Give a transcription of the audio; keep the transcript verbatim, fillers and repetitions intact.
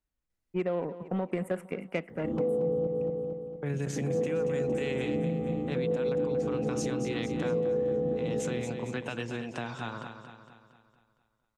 ¿O cómo piensas que, que actuarías? Pues definitivamente evitar la confrontación directa. Eh, soy en completa desventaja